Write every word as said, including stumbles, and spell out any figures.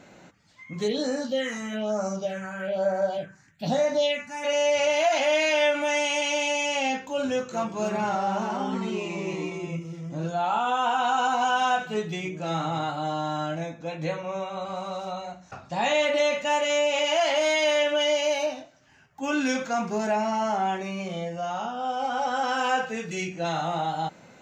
दिल दे कह दे करे मैं कुल कबरानी रात दी गान कढम कह दे करे मैं कुल कबरानी रात दी गान